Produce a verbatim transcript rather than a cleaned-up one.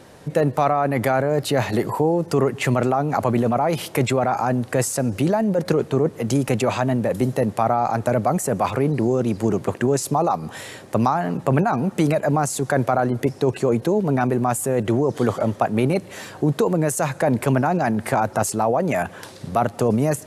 Dan para negara Chia Lik Ho turut cemerlang apabila meraih kejuaraan kesembilan berturut-turut di kejohanan badminton para antarabangsa Bahrain dua ribu dua puluh dua semalam. Pemenang pingat emas Sukan Paralimpik Tokyo itu mengambil masa dua puluh empat minit untuk mengesahkan kemenangan ke atas lawannya, Bartłomiej